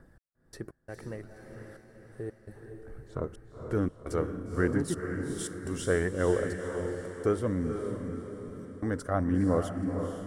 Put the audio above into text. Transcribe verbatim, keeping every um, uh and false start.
til på den her kanal. Øh. Så det, altså Reddit, du sagde, er jo altså det, som mennesker har en mening også